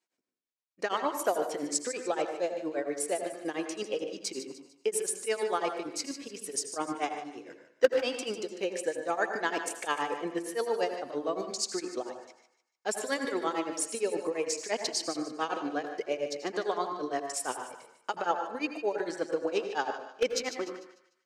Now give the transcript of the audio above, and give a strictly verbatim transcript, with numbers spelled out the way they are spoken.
Donald Sultan's Streetlight, February seventh, nineteen eighty-two, is a still life in two pieces from that year. The painting depicts a dark night sky and the silhouette of a lone streetlight. A slender line of steel gray stretches from the bottom left edge and along the left side. About three quarters of the way up, it gently